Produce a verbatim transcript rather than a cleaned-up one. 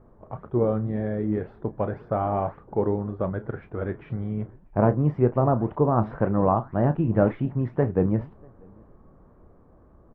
Aktuálně je sto padesát korun za metr čtvereční. Radní Světlana Budková shrnula, na jakých dalších místech ve městě